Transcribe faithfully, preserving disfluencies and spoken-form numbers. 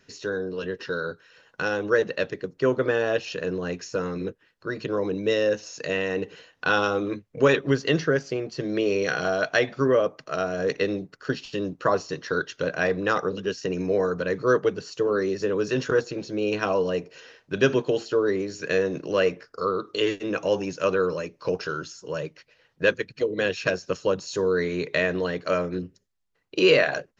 Eastern literature. Um, read the Epic of Gilgamesh and like some Greek and Roman myths. And um, what was interesting to me, uh, I grew up uh, in Christian Protestant church, but I'm not religious anymore. But I grew up with the stories, and it was interesting to me how like the biblical stories and like are in all these other like cultures. Like the Epic of Gilgamesh has the flood story, and like um yeah,